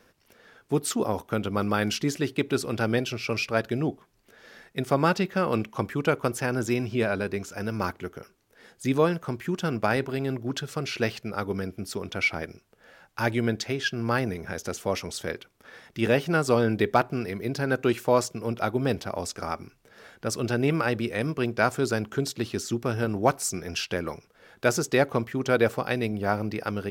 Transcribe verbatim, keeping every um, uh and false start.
Wozu auch, könnte man meinen, schließlich gibt es unter Menschen schon Streit genug. Informatiker und Computerkonzerne sehen hier allerdings eine Marktlücke. Sie wollen Computern beibringen, gute von schlechten Argumenten zu unterscheiden. Argumentation Mining heißt das Forschungsfeld. Die Rechner sollen Debatten im Internet durchforsten und Argumente ausgraben. Das Unternehmen I B M bringt dafür sein künstliches Superhirn Watson in Stellung. Das ist der Computer, der vor einigen Jahren die Amerikaner